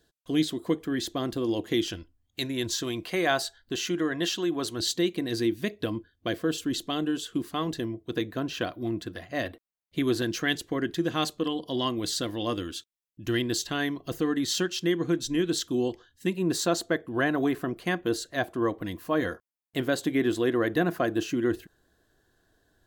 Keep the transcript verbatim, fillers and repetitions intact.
Police were quick to respond to the location. In the ensuing chaos, the shooter initially was mistaken as a victim by first responders who found him with a gunshot wound to the head. He was then transported to the hospital along with several others. During this time, authorities searched neighborhoods near the school, thinking the suspect ran away from campus after opening fire. Investigators later identified the shooter through